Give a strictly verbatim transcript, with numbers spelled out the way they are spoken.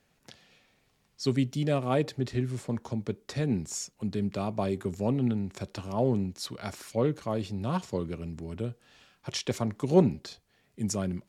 Sowie Dienereit mit Hilfe von Kompetenz und dem dabei gewonnenen Vertrauen zu erfolgreichen Nachfolgerinnen wurde, hat Stefan Grund in seinem